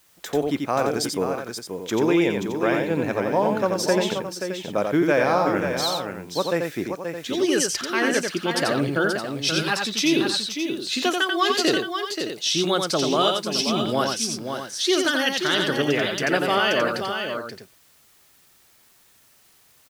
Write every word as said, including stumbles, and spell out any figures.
talky part of this book. Julie and Brandon have a long conversation about who they are and what they feel. Julie is tired of people telling her she has to choose. She does not want to. She wants to love what she wants. She has not had time to really identify or to